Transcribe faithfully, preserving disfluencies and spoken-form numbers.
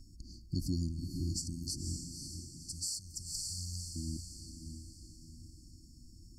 If you have any questions, just